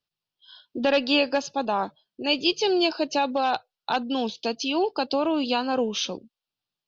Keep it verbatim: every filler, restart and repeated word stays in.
Дорогие господа, найдите мне хотя бы одну статью, которую я нарушил.